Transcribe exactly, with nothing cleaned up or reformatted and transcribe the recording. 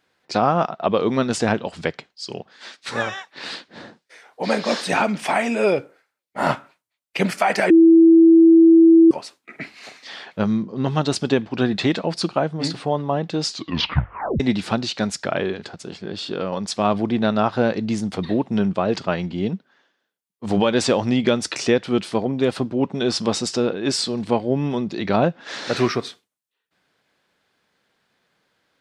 klar, aber irgendwann ist der halt auch weg. So. Ja. Oh mein Gott, sie haben Pfeile. Ah, kämpft weiter. Raus. Ähm, um nochmal das mit der Brutalität aufzugreifen, was mhm. du vorhin meintest. Die, die fand ich ganz geil tatsächlich. Und zwar, wo die dann nachher in diesen verbotenen Wald reingehen. Wobei das ja auch nie ganz geklärt wird, warum der verboten ist, was es da ist und warum und egal. Naturschutz.